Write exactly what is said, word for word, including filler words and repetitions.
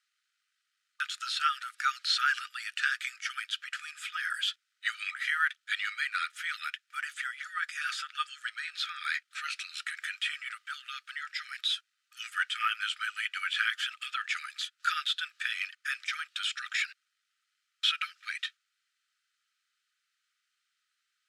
It's the sound of goats silently attacking joints between flares. You won't hear it, and you may not feel it, but if your uric acid level remains high, crystals can continue to build up in your joints. Over time, this may lead to attacks in other joints, constant pain, and joint destruction. So don't wait.